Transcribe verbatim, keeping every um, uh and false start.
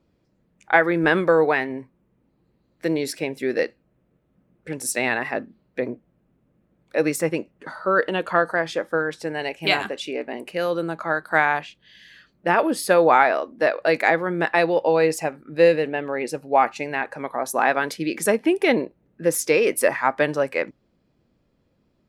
I remember when the news came through that Princess Diana had been, at least I think, hurt in a car crash at first, and then it came yeah. out that she had been killed in the car crash. That was so wild that, like, I rem- I will always have vivid memories of watching that come across live on T V. Because I think in the States it happened, like, it,